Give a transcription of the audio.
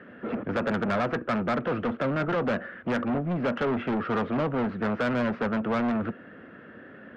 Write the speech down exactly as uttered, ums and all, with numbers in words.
Za ten wynalazek pan Bartosz dostał nagrodę. Jak mówi, zaczęły się już rozmowy związane z ewentualnym...